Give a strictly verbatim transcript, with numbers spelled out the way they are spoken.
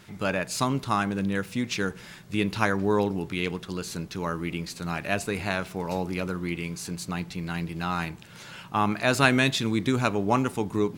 But at some time in the near future, the entire world will be able to listen to our readings tonight, as they have for all the other readings since nineteen ninety-nine. Um, as I mentioned, we do have a wonderful group